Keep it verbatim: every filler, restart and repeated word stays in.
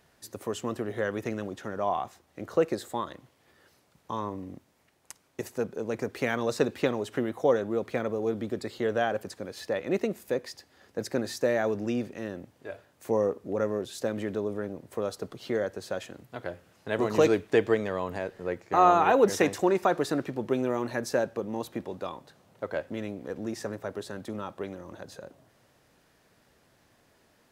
It's the first run through to hear everything, then we turn it off. And click is fine. Um, if the, like the piano, let's say the piano was pre-recorded, real piano, but it would be good to hear that if it's going to stay. Anything fixed that's going to stay, I would leave in yeah. for whatever stems you're delivering for us to hear at the session. Okay. And everyone click, usually, they bring their own head, like their uh, own I would say twenty-five percent of people bring their own headset, but most people don't. Okay. Meaning at least seventy-five percent do not bring their own headset.